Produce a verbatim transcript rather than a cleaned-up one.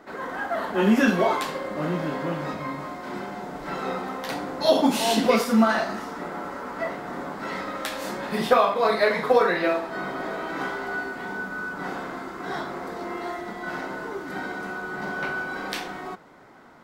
And he says what? Oh, he says what? Oh, oh shit! Busted my ass. Yo, I'm going every quarter, yo.